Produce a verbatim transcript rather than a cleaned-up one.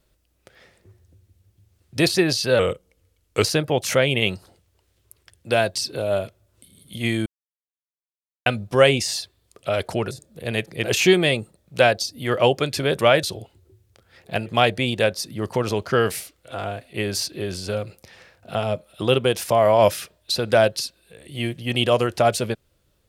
This is uh, a simple training that uh, you embrace uh, quarters, and it, it assuming that you're open to it, right? So, and it might be that your cortisol curve uh, is is um, uh, a little bit far off, so that you you need other types of